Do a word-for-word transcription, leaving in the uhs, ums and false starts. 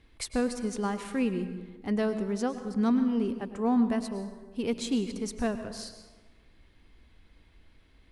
exposed his life freely, and though the result was nominally a drawn battle, he achieved his purpose.